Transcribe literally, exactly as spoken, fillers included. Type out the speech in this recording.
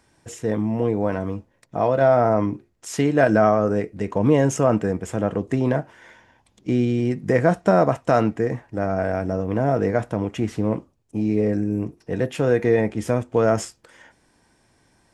parece muy buena a mí. Ahora, mm, sí, la, la de, de comienzo, antes de empezar la rutina. Y desgasta bastante, la, la dominada desgasta muchísimo. Y el, el hecho de que quizás puedas